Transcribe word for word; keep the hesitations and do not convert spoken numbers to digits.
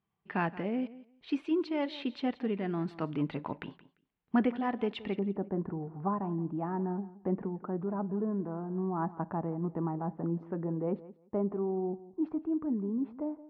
cate și, sincer, și certurile non-stop dintre copii. Mă declar deci pregătită pentru vara indiană, pentru căldura blândă, nu asta care nu te mai lasă nici să gândești, pentru niște timp în liniște